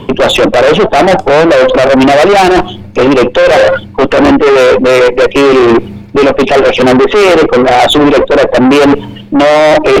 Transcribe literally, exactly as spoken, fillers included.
situación. Para eso estamos con la doctora Romina Galeano, que es directora justamente de, de, de aquí del, del Hospital Regional de Ceres, con la subdirectora también, no